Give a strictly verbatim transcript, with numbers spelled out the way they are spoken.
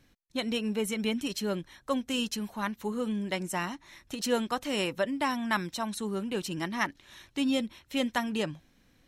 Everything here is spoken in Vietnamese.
Nhận định về diễn biến thị trường, công ty chứng khoán Phú Hưng đánh giá thị trường có thể vẫn đang nằm trong xu hướng điều chỉnh ngắn hạn. Tuy nhiên, phiên tăng điểm